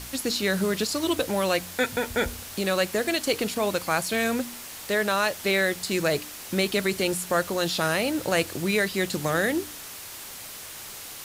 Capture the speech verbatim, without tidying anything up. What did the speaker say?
this year who are just a little bit more like, uh, uh, uh, you know, like they're going to take control of the classroom. They're not there to like make everything sparkle and shine. Like we are here to learn.